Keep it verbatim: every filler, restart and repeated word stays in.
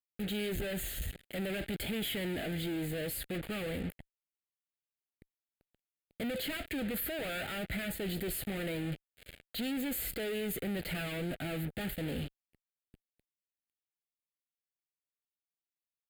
Jesus and the reputation of Jesus were growing. In the chapter before our passage this morning, Jesus stays in the town of Bethany.